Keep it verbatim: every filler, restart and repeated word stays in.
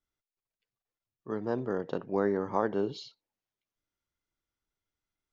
Remember that where your heart is